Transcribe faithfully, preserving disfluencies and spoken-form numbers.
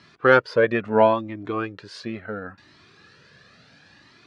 Perhaps I did wrong in going to see her.